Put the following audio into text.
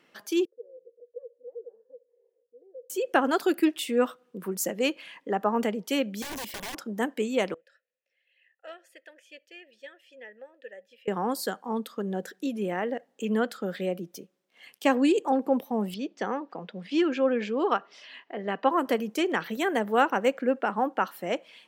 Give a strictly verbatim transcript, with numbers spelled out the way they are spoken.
articles, mais aussi par notre culture. Vous le savez, la parentalité est bien différente d'un pays à l'autre. Or, cette anxiété vient finalement de la différence entre notre idéal et notre réalité. Car oui, on le comprend vite, hein, quand on vit au jour le jour, la parentalité n'a rien à voir avec le parent parfait,